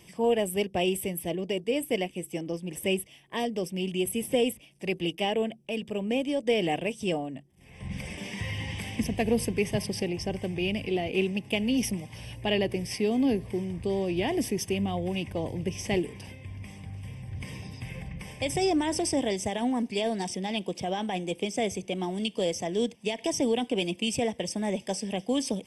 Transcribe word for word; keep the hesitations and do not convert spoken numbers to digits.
mejoras del país en salud desde la gestión dos mil seis al dos mil dieciséis triplicaron el promedio de la región. En Santa Cruz se empieza a socializar también el, el mecanismo para la atención junto ya al Sistema Único de Salud. El seis de marzo se realizará un ampliado nacional en Cochabamba en defensa del Sistema Único de Salud, ya que aseguran que beneficia a las personas de escasos recursos